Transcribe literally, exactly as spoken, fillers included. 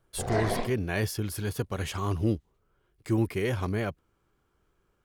stores کے نئے سلسلے سے پریشان ہوں کیونکہ ہمیں اب